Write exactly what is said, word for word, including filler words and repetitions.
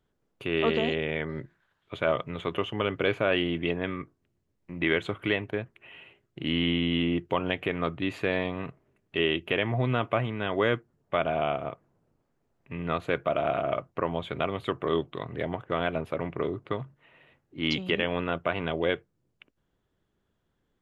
Ok. que, mm, o sea, nosotros somos la empresa y vienen diversos clientes y ponle que nos dicen, eh, queremos una página web para, no sé, para promocionar nuestro producto. Digamos que van a lanzar un producto y Sí. quieren una página web